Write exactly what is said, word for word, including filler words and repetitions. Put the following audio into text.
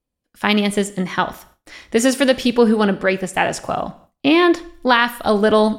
finances, and health. This is for the people who want to break the status quo and laugh a little